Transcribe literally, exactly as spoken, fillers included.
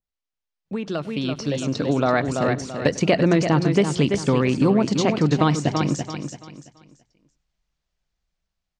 We'd love for you to listen to all our episodes, but to get the most out of this sleep story, you'll want to check your device settings.